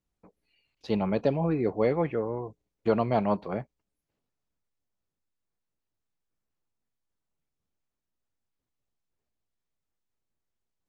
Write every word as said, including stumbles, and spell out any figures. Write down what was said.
Si no metemos videojuegos, yo, yo no me anoto, ¿eh?